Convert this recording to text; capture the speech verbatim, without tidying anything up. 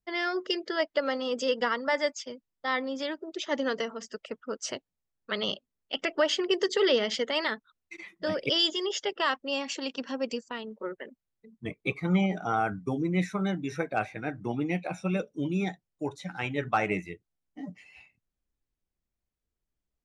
এখানেও কিন্তু একটা মানে যে গান বাজাচ্ছে তার নিজেরও কিন্তু স্বাধীনতায় হস্তক্ষেপ হচ্ছে। মানে একটা কোয়েশ্চেন কিন্তু চলেই আসে, তাই না? তো না, এ- এই জিনিসটাকে আপনি আসলে কিভাবে ডিফাইন করবেন? না, এখানে ডোমিনেশনের বিষয়টা আসে না। ডোমিনেট আসলে উনি করছে আইনের বাইরে যে। হ্যাঁ,